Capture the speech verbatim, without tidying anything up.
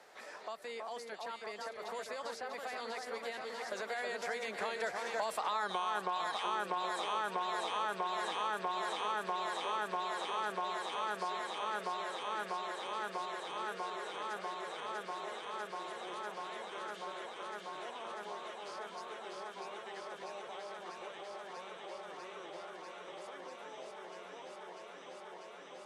Of the Ulster Championship. Of course, the other semi-final next weekend is a very intriguing counter of Armagh. Armagh, Armagh, Armagh, Armagh, Armagh, Armagh, Armagh, Armagh, Armagh, Armagh, Armagh, Armagh, Armagh, Armagh, Armagh,